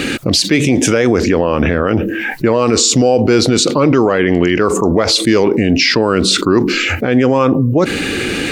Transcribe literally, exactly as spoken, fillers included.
I'm speaking today with Ylan Heron. Ylan is small business underwriting leader for Westfield Insurance Group. And Ylan, what